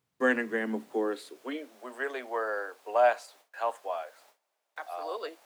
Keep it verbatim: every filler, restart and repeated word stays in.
Brandon Graham, of course. We we really were blessed health-wise. Absolutely. Um,